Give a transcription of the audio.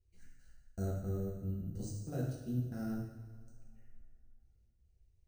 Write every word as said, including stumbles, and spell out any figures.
Pozwolę Ci na